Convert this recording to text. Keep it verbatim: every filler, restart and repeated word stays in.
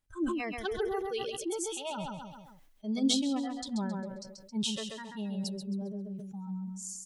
Come here, come here quickly, it's Miss Hale. And then she went up to Margaret and shook her hands with motherly fondness.